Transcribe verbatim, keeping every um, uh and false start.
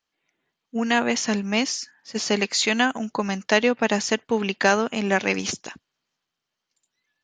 Una vez al mes, se selecciona un comentario para ser publicado en la revista.